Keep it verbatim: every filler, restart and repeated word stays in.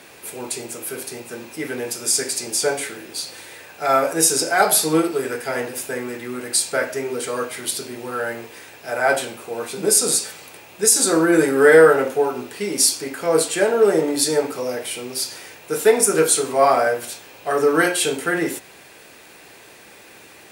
fourteenth and fifteenth and even into the sixteenth centuries. Uh, this is absolutely the kind of thing that you would expect English archers to be wearing at Agincourt. And this is, this is a really rare and important piece, because generally in museum collections, the things that have survived are the rich and pretty things.